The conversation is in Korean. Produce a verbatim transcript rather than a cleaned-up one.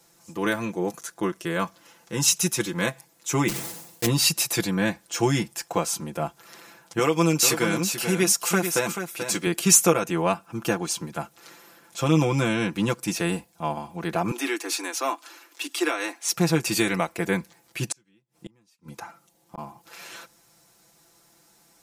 노래 한 곡 듣고 올게요. 엔시티 드림의 조이. 엔시티 드림의 조이 듣고 왔습니다. 여러분은 지금, 여러분은 지금 케이비에스 쿨 에프엠 비투비의 키스더 라디오와 함께하고 있습니다. 저는 오늘 민혁 디제이, 어, 우리 람디를 대신해서 비키라의 스페셜 디제이를 맡게 된 비투비 이면식입니다. 어,